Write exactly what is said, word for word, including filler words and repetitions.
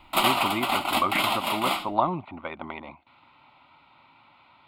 They believe that the motions of the lips alone convey the meaning.